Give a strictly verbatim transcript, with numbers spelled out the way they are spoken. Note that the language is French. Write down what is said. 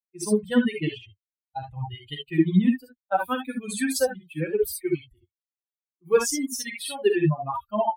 et sont bien dégagés. Attendez quelques minutes afin que vos yeux s'habituent à l'obscurité. Voici une sélection d'événements marquants